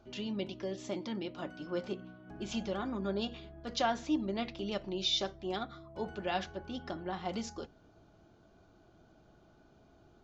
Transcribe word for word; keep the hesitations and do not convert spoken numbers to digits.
Dream medical centre में भर्ती हुए थे। इसी दौरान उन्होंने पचासी मिनट के लिए अपनी शक्तियां उपराष्ट्रपति कमला हैरिस को